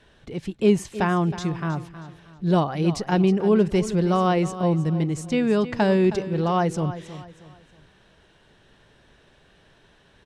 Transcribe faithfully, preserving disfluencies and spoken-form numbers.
If he is found to have lied, I mean, all of this relies on the ministerial code, it relies on